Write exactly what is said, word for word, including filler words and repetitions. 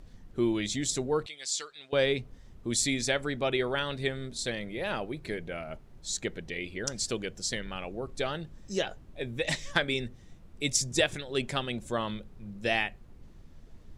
who is used to working a certain way, who sees everybody around him saying, yeah, we could uh, skip a day here and still get the same amount of work done. Yeah. I mean, it's definitely coming from that